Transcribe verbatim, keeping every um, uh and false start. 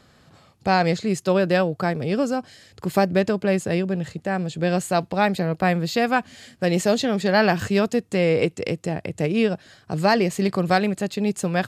פעם, יש לי היסטוריה די ארוכה עם העיר הזו, תקופת בטר פלייס, העיר בנחיתה, משבר הסאב פריים של אלפיים ושבע, והניסיון של הממשלה להחיות את, את, את, את, את העיר, הוואלי, הסיליקון ואלי מצד שני, צומח